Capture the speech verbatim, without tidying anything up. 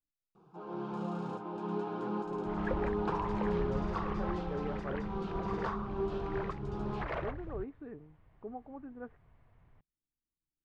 ¿Dónde lo dicen? ¿Cómo, cómo te enteraste?